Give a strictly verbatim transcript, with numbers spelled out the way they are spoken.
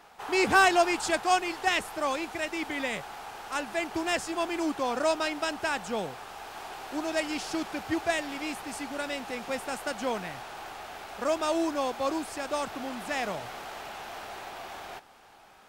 Mihajlovic con il destro, incredibile, al ventunesimo minuto, Roma in vantaggio, uno degli shoot più belli visti sicuramente in questa stagione. Roma uno, Borussia Dortmund zero.